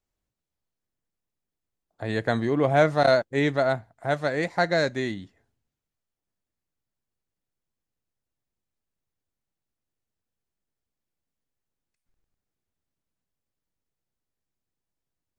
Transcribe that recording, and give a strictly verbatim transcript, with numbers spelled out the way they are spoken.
هي كان بيقولوا هافا ايه بقى، هافا ايه حاجة دي.